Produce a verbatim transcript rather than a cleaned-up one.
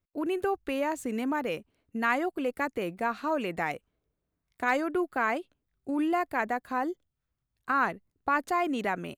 ᱩᱱᱤ ᱫᱚ ᱯᱮᱭᱟ ᱥᱤᱱᱮᱢᱟ ᱨᱮ ᱱᱟᱭᱚᱠ ᱞᱮᱠᱟᱛᱮ ᱜᱟᱦᱟᱣ ᱞᱮᱫᱟᱭ, ᱠᱟᱭᱣᱳᱰᱩ ᱠᱟᱭ, ᱩᱞᱞᱟ ᱠᱟᱫᱟᱛᱷᱟᱞ ᱟᱨ ᱯᱟᱪᱟᱭ ᱱᱤᱨᱟᱢᱮ ᱾